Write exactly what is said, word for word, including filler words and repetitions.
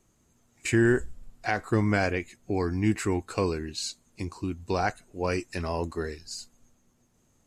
Pure achromatic or neutral colors include black, white, and all grays.